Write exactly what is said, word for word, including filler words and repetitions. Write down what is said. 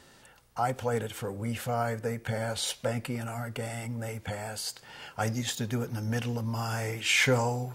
I played it for We Five, they passed. Spanky and Our Gang, they passed. I used to do it in the middle of my show,